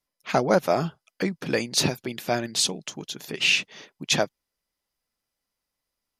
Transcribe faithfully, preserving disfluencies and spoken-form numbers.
However, opalanes have been found in saltwater fish, which have